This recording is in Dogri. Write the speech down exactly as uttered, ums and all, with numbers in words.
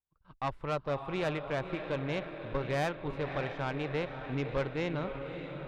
अफरा तफरी आह्ली ट्रैफिक कन्नै बगैर कुसै परेशानी दे निब्बड़दे न।